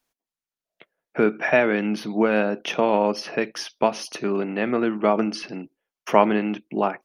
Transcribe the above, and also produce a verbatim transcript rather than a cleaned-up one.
Her parents were Charles Hicks Bustill and Emily Robinson, prominent blacks.